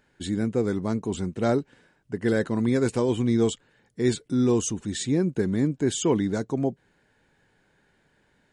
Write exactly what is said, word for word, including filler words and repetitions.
presidenta del Banco Central, de que la economía de Estados Unidos es lo suficientemente sólida como